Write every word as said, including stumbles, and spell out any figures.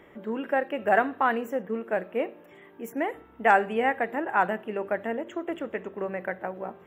धुल करके, गर्म पानी से धुल करके इसमें डाल दिया है कटहल। आधा किलो कटहल है, छोटे छोटे टुकड़ों में कटा हुआ।